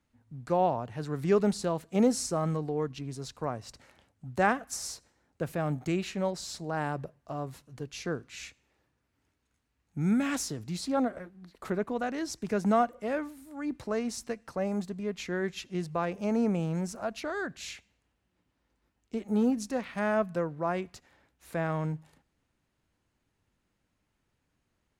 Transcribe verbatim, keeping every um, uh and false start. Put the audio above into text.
God has revealed himself in his Son, the Lord Jesus Christ. That's the foundational slab of the church. Massive. Do you see how critical that is? Because not every place that claims to be a church is by any means a church. It needs to have the right foundation.